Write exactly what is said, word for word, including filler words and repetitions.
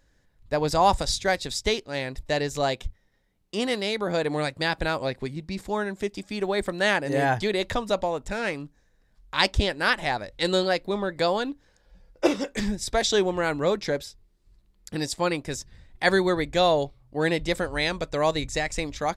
that was off a stretch of state land that is like in a neighborhood, and we're like mapping out like, well, you'd be four hundred fifty feet away from that. And yeah. then, dude, it comes up all the time. I can't not have it. And then like when we're going, especially when we're on road trips, and it's funny because everywhere we go, we're in a different Ram, but they're all the exact same truck.